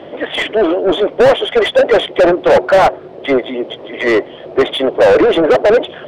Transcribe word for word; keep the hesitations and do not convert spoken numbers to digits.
os impostos que eles estão querendo trocar de, de, de, de destino para a origem, exatamente